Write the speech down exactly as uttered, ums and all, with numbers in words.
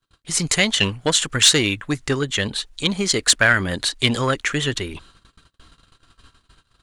His intention was to proceed with diligence in his experiments in electricity.